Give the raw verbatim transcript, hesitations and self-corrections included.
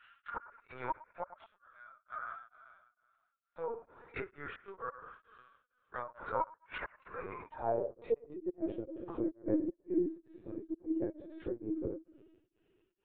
So if you're sure from your training, I'll take you to the